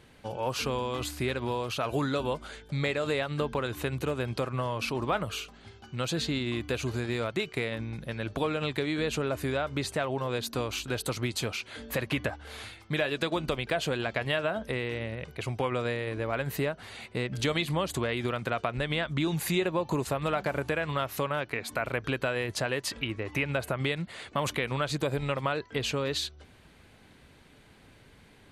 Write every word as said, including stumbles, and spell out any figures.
osos, ciervos, algún lobo, merodeando por el centro de entornos urbanos. No sé si te sucedió a ti, que en, en el pueblo en el que vives o en la ciudad viste alguno de estos, de estos bichos cerquita. Mira, yo te cuento mi caso. En La Cañada, eh, que es un pueblo de, de Valencia, eh, yo mismo estuve ahí durante la pandemia, vi un ciervo cruzando la carretera en una zona que está repleta de chalets y de tiendas también. Vamos, que en una situación normal eso es